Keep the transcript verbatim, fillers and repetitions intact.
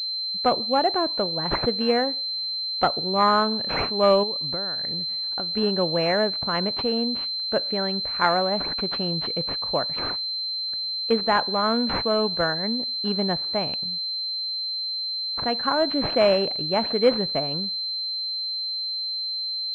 But what about the less severe but long, slow burn of being aware of climate change but feeling powerless to change its course? Is that long, slow burn even a thing? Psychologists say, yes, it is a thing.